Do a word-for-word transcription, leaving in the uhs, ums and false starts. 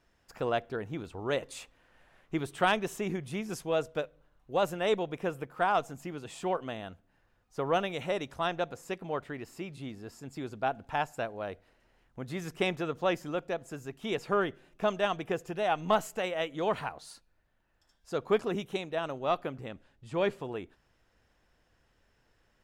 collector, and he was rich. He was trying to see who Jesus was, but wasn't able because of the crowd, since he was a short man. So running ahead, he climbed up a sycamore tree to see Jesus, since he was about to pass that way. When Jesus came to the place, he looked up and said, "Zacchaeus, hurry, come down, because today I must stay at your house." So quickly he came down and welcomed him joyfully.